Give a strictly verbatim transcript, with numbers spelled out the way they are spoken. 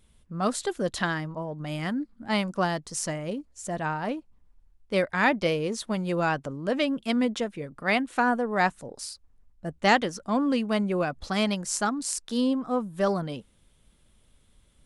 "Most of the time, old man, I am glad to say," said I. "There are days when you are the living image of your grandfather Raffles, but that is only when you are planning some scheme of villainy."